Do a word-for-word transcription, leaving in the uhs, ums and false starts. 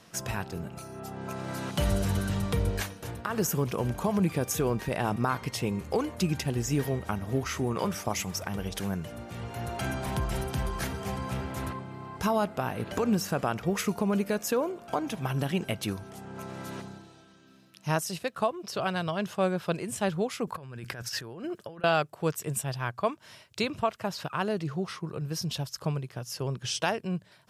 Expertinnen. Alles rund um Kommunikation, P R, Marketing und Digitalisierung an Hochschulen und Forschungseinrichtungen. Powered by Bundesverband Hochschulkommunikation und Mandarin Edu. Herzlich willkommen zu einer neuen Folge von Inside Hochschulkommunikation oder kurz Inside H C O M, dem Podcast für alle, die Hochschul- und Wissenschaftskommunikation gestalten,